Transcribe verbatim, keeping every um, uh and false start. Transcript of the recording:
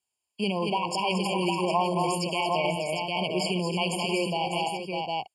you know, that time we were all in this together, and it was, you know, nice to hear that